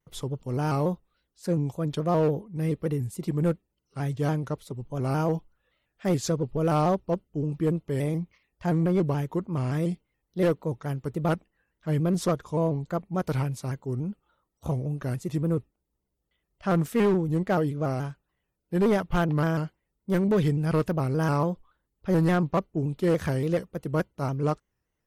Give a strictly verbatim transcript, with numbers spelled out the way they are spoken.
สปป.ลาวซึ่งควรจะเว้าในประเด็นสิทธิมนุษย์หลายอย่างกับสปป.ลาวให้สปป.ลาวปรับปรุงเปลี่ยนแปลงทางนโยบายกฎหมายแล้วก็การปฏิบัติให้มันสอดคล้องกับมาตรฐานสากลขององค์การสิทธิมนุษย์ท่านฟิลยังกล่าวอีกว่าในระยะผ่านมายังบ่เห็นรัฐบาลลาวพยายามปรับปรุงแก้ไขและปฏิบัติตามหลัก